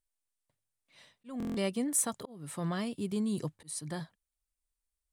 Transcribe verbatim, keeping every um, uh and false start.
Lungelegen satt overfor meg i de nyoppussede